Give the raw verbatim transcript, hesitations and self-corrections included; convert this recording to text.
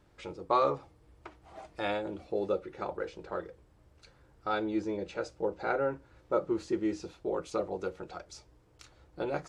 above, and hold up your calibration target. I'm using a chessboard pattern, but Boost T V supports several different types. The next